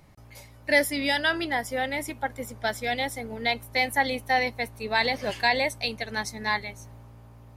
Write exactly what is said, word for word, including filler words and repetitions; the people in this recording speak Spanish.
Recibió nominaciones y participaciones en una extensa lista de festivales locales e internacionales.